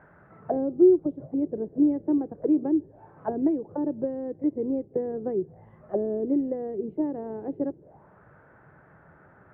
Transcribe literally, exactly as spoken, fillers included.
ضيوف الشخصيات الرسمية ثم تقريبا على ما يقارب ثلاثمائة ضيف. للإشارة أشرف